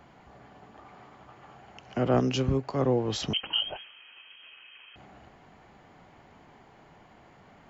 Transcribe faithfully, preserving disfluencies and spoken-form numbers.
оранжевую корову смотреть.